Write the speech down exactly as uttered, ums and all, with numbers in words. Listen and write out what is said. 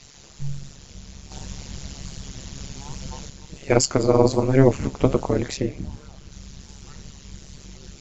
Я сказал Звонарев. Кто такой Алексей?